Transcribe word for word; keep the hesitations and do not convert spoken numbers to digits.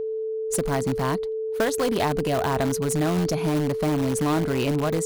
Surprising fact, First Lady Abigail Adams was known to hang the family's laundry in what is